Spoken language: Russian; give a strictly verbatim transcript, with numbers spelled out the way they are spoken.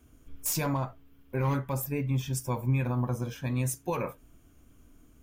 Тема «Роль посредничества в мирном разрешении споров».